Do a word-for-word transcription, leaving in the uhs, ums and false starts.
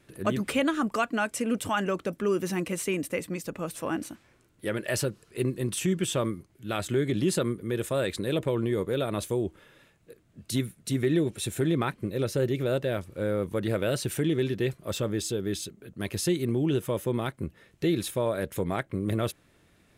Lige... Og du kender ham godt nok til, du tror, han lugter blod, hvis han kan se en statsministerpost foran sig? Jamen altså, en, en type som Lars Løkke, ligesom Mette Frederiksen, eller Poul Nyrup, eller Anders Fogh, de, de vil jo selvfølgelig magten, ellers havde de ikke været der, øh, hvor de har været. Selvfølgelig vil de det. Og så hvis, hvis man kan se en mulighed for at få magten, dels for at få magten, men også